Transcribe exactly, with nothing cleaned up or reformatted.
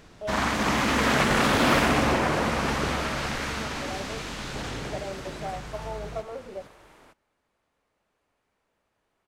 Como un romance.